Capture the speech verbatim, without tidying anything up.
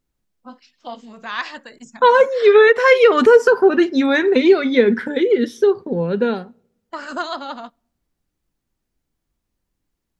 好复杂呀、等一下，以为它有它是活的，以为没有也可以是活的。